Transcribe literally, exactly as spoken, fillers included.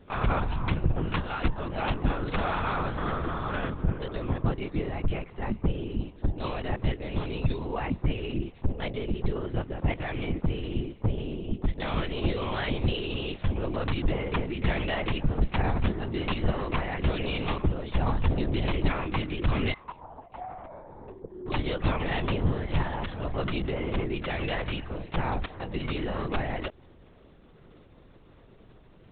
Nobody feel like ecstasy. No other pills making you I see. My daily dose of the vitamin C. C. Now only you I need. Nobody better every time that it goes stop. The baby's over, I don't need no closure. You build it down, baby, come here. Would you come let me hold ya? Nobody better every time that it goes stop. The baby's over, I don't